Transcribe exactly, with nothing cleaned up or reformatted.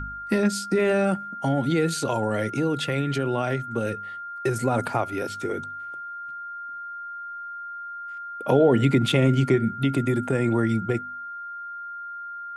It's yeah, oh yeah, it's all right. It'll change your life, but there's a lot of caveats to it. Or you can change. You can you can do the thing where you make